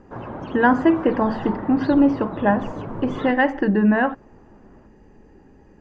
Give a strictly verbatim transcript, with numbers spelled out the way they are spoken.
L'insecte est ensuite consommé sur place et ses restes demeurent